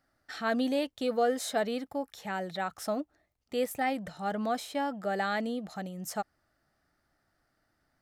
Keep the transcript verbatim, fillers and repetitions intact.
हामीले केवल शरीरको ख्याल राख्छौँ, त्यसलाई धर्मस्य गलानीः भनिन्छ।